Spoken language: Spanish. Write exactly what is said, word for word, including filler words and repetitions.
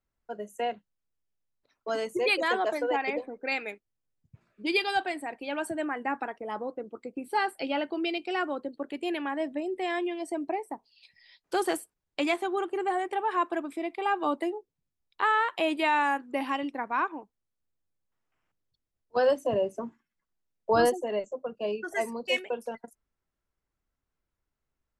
Puede ser. Puede ser. He llegado a pensar eso, créeme. Yo he llegado a pensar que ella lo hace de maldad para que la voten, porque quizás a ella le conviene que la voten porque tiene más de veinte años en esa empresa. Entonces, ella seguro quiere dejar de trabajar, pero prefiere que la voten a ella dejar el trabajo. Puede ser eso. Puede entonces, ser eso, porque hay, entonces, hay muchas personas.